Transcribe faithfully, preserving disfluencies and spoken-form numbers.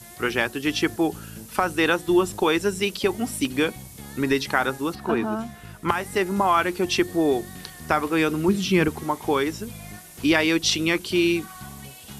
Projeto de, tipo, fazer as duas coisas e que eu consiga me dedicar às duas coisas. Uhum. Mas teve uma hora que eu, tipo, tava ganhando muito dinheiro com uma coisa. E aí eu tinha que